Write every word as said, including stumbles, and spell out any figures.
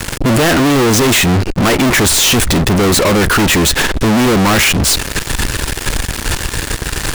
With that realization, my interest shifted to those other creatures, the real Martians.